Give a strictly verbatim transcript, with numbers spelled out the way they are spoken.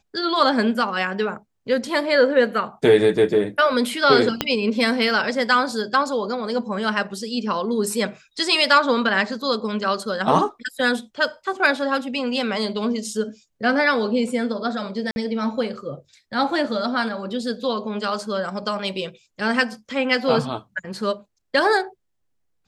日落的很早呀，对吧？就天黑的特别早。对对对对当我们去到的时候对，就已经天黑了，而且当时当时我跟我那个朋友还不是一条路线，就是因为当时我们本来是坐的公交车，然后他啊，虽然他他突然说他要去便利店买点东西吃，然后他让我可以先走，到时候我们就在那个地方汇合。然后汇合的话呢，我就是坐了公交车，然后到那边，然后他他应该坐的是啊哈，缆车，然后呢。